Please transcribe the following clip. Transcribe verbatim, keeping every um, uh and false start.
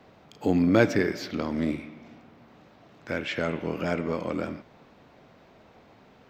امت اسلامی در شرق و غرب عالم